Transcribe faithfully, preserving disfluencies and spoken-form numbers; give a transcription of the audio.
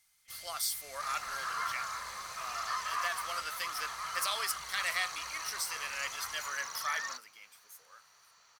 plus for on-roll to John. Uh, and that's one of the things that has always kind of had me interested in it. I just never have tried one of the games before.